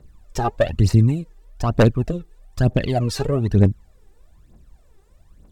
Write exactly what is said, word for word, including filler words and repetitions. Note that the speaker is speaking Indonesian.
capek di sini, capek itu tuh capek yang seru gitu kan.